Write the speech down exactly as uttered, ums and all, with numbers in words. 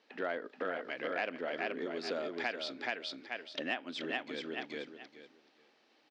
Driver, or, or Adam Driver. Adam Driver. It was uh, Patterson, Patterson, Patterson, and that one's really, that good. Was really good.